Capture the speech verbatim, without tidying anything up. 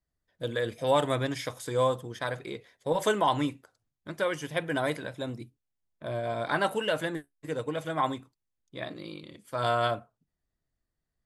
ال- الحوار ما بين الشخصيات ومش عارف ايه، فهو فيلم عميق. انت مش بتحب نوعية الافلام دي. آه انا كل افلامي كده، كل افلامي عميقة يعني. ف